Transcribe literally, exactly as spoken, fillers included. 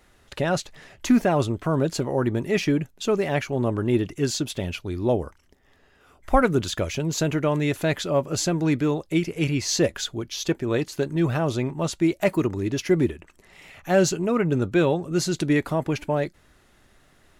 Cast, two thousand permits have already been issued, so the actual number needed is substantially lower. Part of the discussion centered on the effects of Assembly Bill eight eighty-six, which stipulates that new housing must be equitably distributed. As noted in the bill, this is to be accomplished by